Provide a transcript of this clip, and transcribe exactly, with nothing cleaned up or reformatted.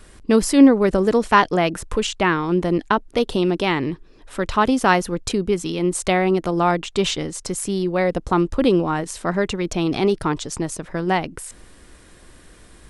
No sooner were the little fat legs pushed down than up they came again, for Totty's eyes were too busy in staring at the large dishes to see where the plum pudding was for her to retain any consciousness of her legs.